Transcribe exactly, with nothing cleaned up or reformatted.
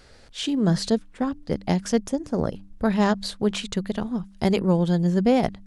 She must have dropped it accidentally, perhaps when she took it off and it rolled under the bed.